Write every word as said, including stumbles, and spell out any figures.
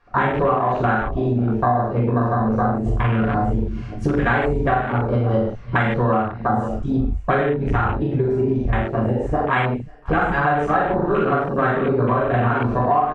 Ein-Tor-Aufschlag gegen VfL fünfundzwanzig einunddreißig zu dreißig dann am Ende ein Tor, was die Olympiker in Glückseligkeit versetzte. Ein Klassenerhalt zwei Punkt null, was zum Beispiel gewollt bei Hagen vor Ort.